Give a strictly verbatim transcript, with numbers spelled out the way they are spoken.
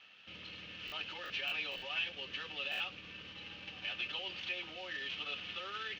On court, Johnny O'Brien will dribble it out. And the Golden State Warriors for the third